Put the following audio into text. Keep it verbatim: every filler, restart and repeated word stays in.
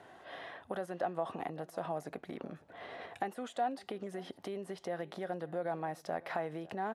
oder sind am Wochenende zu Hause geblieben. Ein Zustand, gegen sich, den sich der regierende Bürgermeister Kai Wegner